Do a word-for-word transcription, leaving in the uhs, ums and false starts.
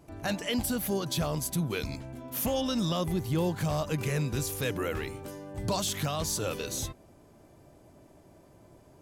and enter for a chance to win. Fall in love with your car again this February. Bosch Car Service.